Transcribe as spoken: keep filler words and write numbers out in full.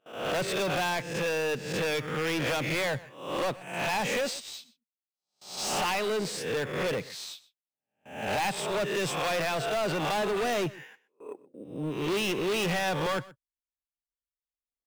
let's go back to, to Kareem Jump here. Look, fascists silence their critics. That's what this White House does. And by the way, we we have Mark